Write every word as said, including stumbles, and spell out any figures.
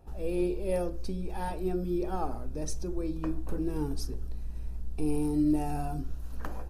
A L T I M E R. That's the way you pronounce it. And uh,